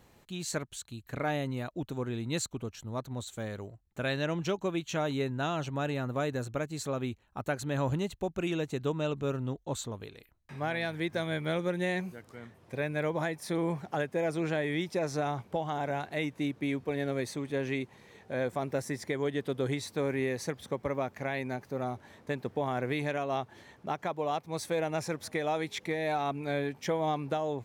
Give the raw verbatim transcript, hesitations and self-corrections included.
Srbskí krajania utvorili neskutočnú atmosféru. Trénerom Djokoviča je náš Marian Vajda z Bratislavy a tak sme ho hneď po prílete do Melbourneu oslovili. Marian, vítame v Melbourne. Ďakujem. Tréner obhajcu, ale teraz už aj víťaza pohára á té pé, úplne novej súťaži. E, fantastické, vôjde to do histórie. Srbsko prvá krajina, ktorá tento pohár vyhrala. Aká bola atmosféra na srbskej lavičke a e, čo vám dal